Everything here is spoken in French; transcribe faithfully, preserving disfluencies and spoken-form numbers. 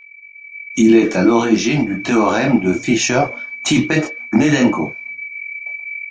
Il est à l'origine du théorème de Fischer-Tippett-Gnedenko.